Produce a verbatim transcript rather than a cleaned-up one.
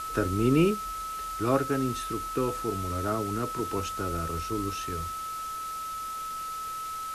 termini, l'òrgan instructor formularà una proposta de resolució.